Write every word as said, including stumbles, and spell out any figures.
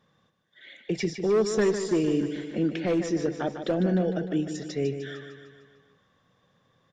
It is also seen in cases of abdominal obesity